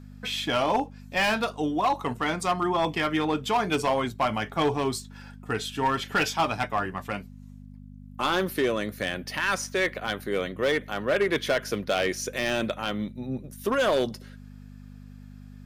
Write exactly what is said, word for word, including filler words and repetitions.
show, and welcome, friends. I'm Ruel Gaviola, joined as always by my co-host, Chris George. Chris, how the heck are you, my friend? I'm feeling fantastic. I'm feeling great. I'm ready to check some dice, and I'm thrilled